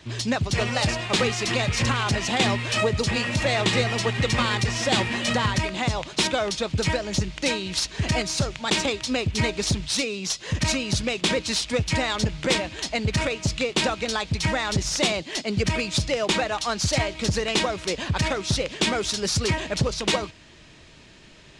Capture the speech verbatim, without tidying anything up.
Nevertheless, a race against time is held, where the weak fail, dealing with the mind itself. Die in hell, scourge of the villains and thieves. Insert my tape, make niggas some G's. G's make bitches strip down the bare, and the crates get dug in like the ground is sand. And your beef still better unsaid, cause it ain't worth it. I curse shit mercilessly and put some work